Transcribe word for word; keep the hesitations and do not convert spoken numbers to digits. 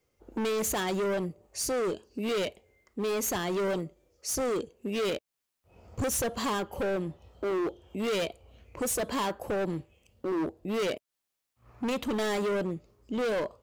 เมษายน四月เมษายน四月พฤษภาคม五月พฤษภาคม五月มิถุนายน六